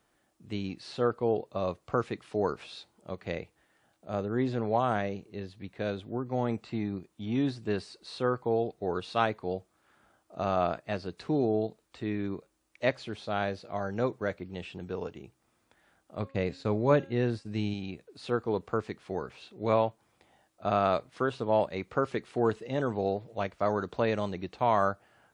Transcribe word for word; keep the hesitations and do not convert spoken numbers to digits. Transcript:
the circle of perfect fourths. Okay, uh, the reason why is because we're going to use this circle or cycle uh, as a tool to exercise our note recognition ability. Okay, so what is the circle of perfect fourths? Well, uh, first of all, a perfect fourth interval, like if I were to play it on the guitar,